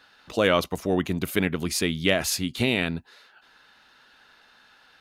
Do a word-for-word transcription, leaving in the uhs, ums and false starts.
playoffs before we can definitively say, yes, he can.